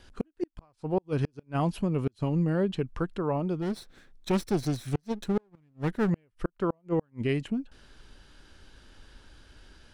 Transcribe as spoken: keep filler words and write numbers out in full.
Could it be possible that his announcement of his own marriage had pricked her on to this, just as his visit to her when in liquor may have pricked her on to her engagement?